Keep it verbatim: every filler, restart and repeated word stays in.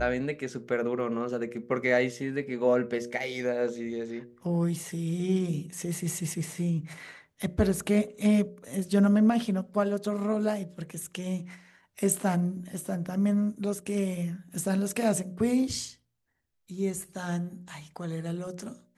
también de que súper duro, ¿no? O sea, de que, porque ahí sí es de que golpes, caídas y así. Uy, sí, sí, sí, sí, sí, sí. Eh, pero es que eh, es- yo no me imagino cuál otro rol hay, porque es que están, están también los que, están los que hacen Quidditch y están, ay, ¿cuál era el otro?